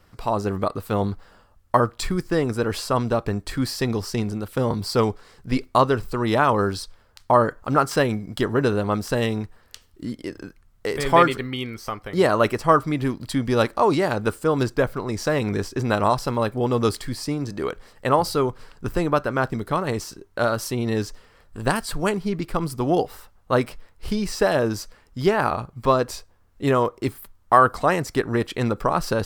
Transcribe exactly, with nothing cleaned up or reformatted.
positive about the film are two things that are summed up in two single scenes in the film. So the other three hours are, I'm not saying get rid of them. I'm saying it's they, hard. They need to mean something. Yeah, like it's hard for me to, to be like, oh yeah, the film is definitely saying this. Isn't that awesome? I'm like, well, no, those two scenes do it. And also the thing about that Matthew McConaughey uh, scene is that's when he becomes the wolf. Like he says, yeah, but you know, if our clients get rich in the process,